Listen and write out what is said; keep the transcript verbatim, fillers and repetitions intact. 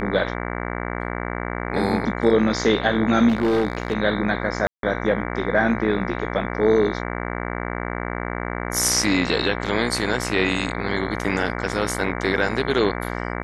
lugar. Un tipo, no sé, algún amigo que tenga alguna casa relativamente grande donde quepan todos. Sí, ya, ya que lo mencionas, sí hay un amigo que tiene una casa bastante grande, pero